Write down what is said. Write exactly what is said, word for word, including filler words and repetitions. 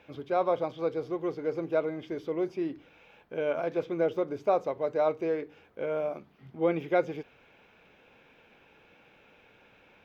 în Suceava și am spus acest lucru, să găsim chiar niște soluții, aici spun de ajutor de stat sau poate alte bonificații.